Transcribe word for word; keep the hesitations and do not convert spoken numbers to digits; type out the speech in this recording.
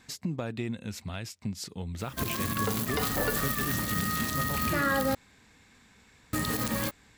bei denen es meistens um Sachbeschädigung geht, könnte es diesmal auch gehen.